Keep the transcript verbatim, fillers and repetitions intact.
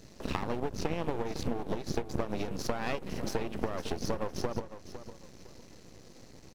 Hollywood Sam away smoothly, sixth on the inside. Sagebrush is settled, settled.